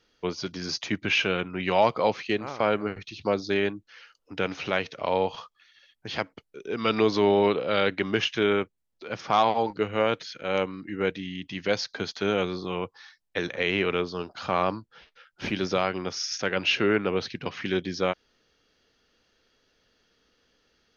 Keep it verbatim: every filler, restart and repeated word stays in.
Also dieses typische New York auf jeden Ah, Fall ja. möchte ich mal sehen. Und dann vielleicht auch, ich habe immer nur so äh, gemischte Erfahrungen gehört ähm, über die, die Westküste, also so L A oder so ein Kram. Viele sagen, das ist da ganz schön, aber es gibt auch viele, die sagen,